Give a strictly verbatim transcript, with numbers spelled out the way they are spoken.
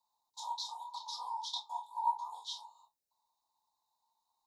Transferring controls to manual operation.